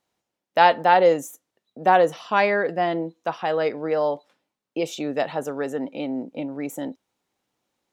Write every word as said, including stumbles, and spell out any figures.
That that is that is higher than the highlight reel issue that has arisen in in recent